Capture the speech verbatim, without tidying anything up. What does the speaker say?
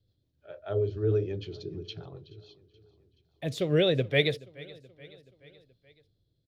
I was really interested in the challenges. And so really the biggest, the biggest, the biggest, the biggest, the biggest